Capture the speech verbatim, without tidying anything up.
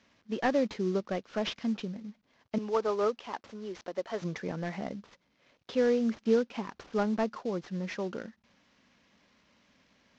The other two looked like fresh countrymen, and wore the low caps in use by the peasantry on their heads, carrying steel caps slung by cords from their shoulder.